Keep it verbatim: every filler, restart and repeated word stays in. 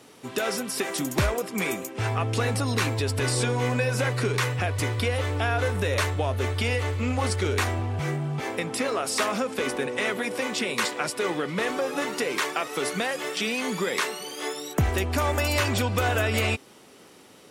Doesn't sit too well with me. I plan to leave just as soon as I could. Had to get out of there while the getting was good. Until I saw her face, then everything changed. I still remember the day I first met Jean Grey. They call me Angel, but I ain't.